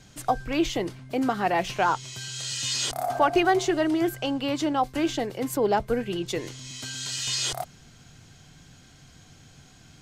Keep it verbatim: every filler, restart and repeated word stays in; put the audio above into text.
operation in Maharashtra. forty-one sugar mills engage in operation in Solapur region.